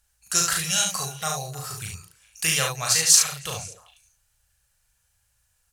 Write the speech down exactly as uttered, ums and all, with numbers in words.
गोख्रैनो आंखौ नावआव बोखोफिन, दैयाव मासे शार्क दं।